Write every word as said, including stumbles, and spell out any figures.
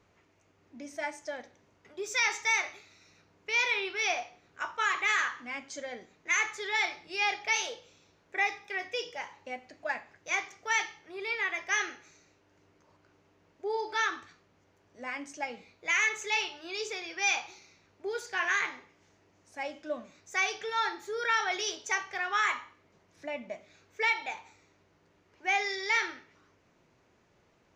disaster disaster பேரழிவு அபாடா natural natural இயற்கை प्राकृतिक earthquake earthquake நிலநடுக்கம் பூகம்ப் landslide landslide நிலச்சரிவு பூஸ்கலன் cyclone cyclone சூறாவளி சக்கரவாட் flood flood வெள்ளம்